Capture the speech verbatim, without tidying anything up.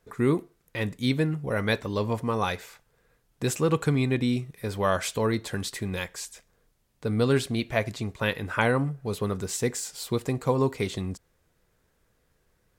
grew, and even where I met the love of my life. This little community is where our story turns to next. The Miller's meat packaging plant in Hiram was one of the six Swift and Co locations.